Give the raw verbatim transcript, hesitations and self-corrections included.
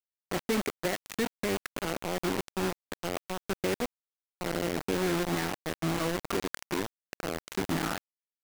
I think that should take uh, all the issues uh, off the table. Uh, there is now no good excuse uh, to not